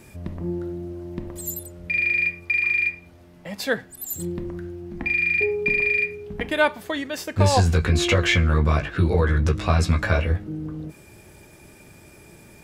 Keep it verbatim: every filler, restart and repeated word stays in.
Answer. Pick it up before you miss the call. This is the construction robot who ordered the plasma cutter.